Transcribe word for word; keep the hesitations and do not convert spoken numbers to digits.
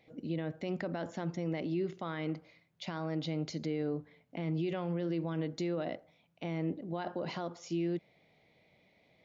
You know, think about something that you find challenging to do and you don't really want to do it, and what helps you.